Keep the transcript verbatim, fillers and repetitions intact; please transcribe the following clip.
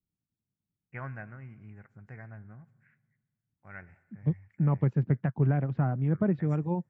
¿Qué onda, no? Y, y de repente ganas, ¿no? Órale. No, eh, no, pues espectacular. O sea, a mí me pareció es- algo